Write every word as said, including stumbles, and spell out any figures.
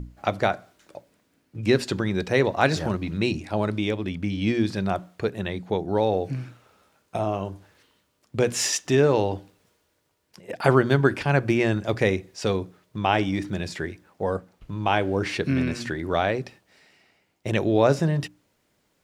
I've got gifts to bring to the table. I just yeah. want to be me. I want to be able to be used and not put in a quote role. Mm. Um, but still, I remember kind of being, okay, so my youth ministry or my worship mm. ministry, right? And it wasn't until